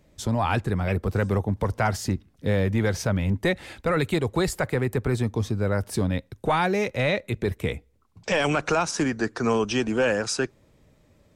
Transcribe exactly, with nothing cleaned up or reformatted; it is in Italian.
sono altre, magari potrebbero comportarsi eh, diversamente, però le chiedo, questa che avete preso in considerazione, quale è e perché? È una classe di tecnologie diverse.